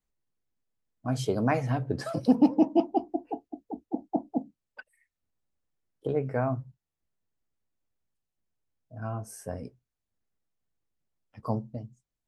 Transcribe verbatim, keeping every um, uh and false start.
Mas chega mais rápido. Que legal. Nossa, é compensa.